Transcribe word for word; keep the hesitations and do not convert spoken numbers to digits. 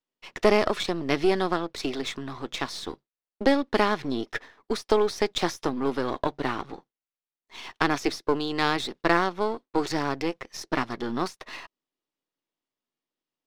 které ovšem nevěnoval příliš mnoho času. Byl právník, u stolu se často mluvilo o právu. Anna si vzpomíná, že právo, pořádek, spravedlnost